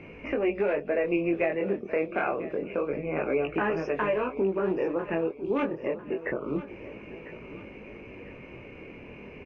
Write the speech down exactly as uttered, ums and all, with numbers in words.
Really good, but I mean, you got into the same problems that children have, or young people I, have. I often wonder what I would have become